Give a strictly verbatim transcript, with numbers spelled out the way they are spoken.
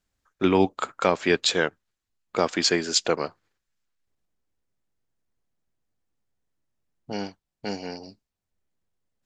लोग काफी अच्छे हैं। काफी सही सिस्टम है। हम्म। हम्म। हम्म।